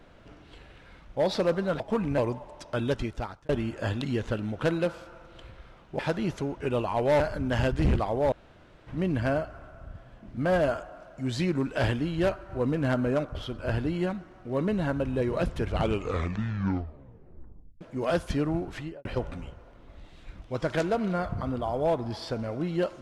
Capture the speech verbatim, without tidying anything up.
وصل بنا كل الأرض التي تعتري أهلية المكلف، وحديث إلى العوارض أن هذه العوارض منها ما يزيل الأهلية، ومنها ما ينقص الأهلية، ومنها من لا يؤثر على الأهلية يؤثر في الحكم. وتكلمنا عن العوارض السماوية